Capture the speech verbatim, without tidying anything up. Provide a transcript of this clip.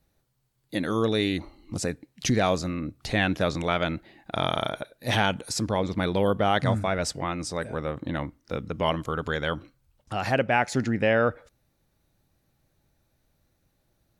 in early, let's say two thousand ten, two thousand eleven, uh, had some problems with my lower back, mm. L five S one, so like yeah. where the, you know, the, the bottom vertebrae there. I uh, had a back surgery there.